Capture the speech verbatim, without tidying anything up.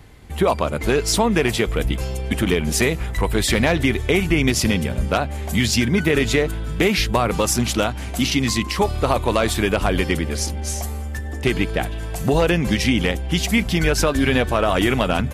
Ütü aparatı son derece pratik. Ütülerinize profesyonel bir el değmesinin yanında yüz yirmi derece beş bar basınçla işinizi çok daha kolay sürede halledebilirsiniz. Tebrikler. Buharın gücüyle hiçbir kimyasal ürüne para ayırmadan